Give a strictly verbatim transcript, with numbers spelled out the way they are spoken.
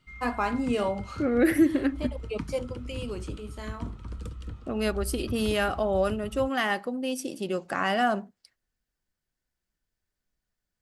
À, quá nhiều. Ừ. Thế đồng nghiệp trên công ty của chị thì sao? Đồng nghiệp của chị thì ờ, ổn, nói chung là công ty chị thì được cái là